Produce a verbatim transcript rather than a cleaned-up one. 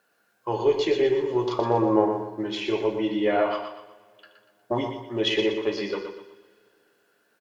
Retirez-vous votre amendement, monsieur Robiliard ? Oui, monsieur le président.